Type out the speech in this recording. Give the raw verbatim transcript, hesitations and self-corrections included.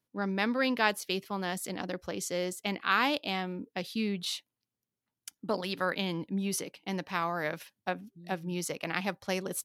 remembering God's faithfulness in other places. And I am a huge believer in music and the power of, of, of music. And I have playlists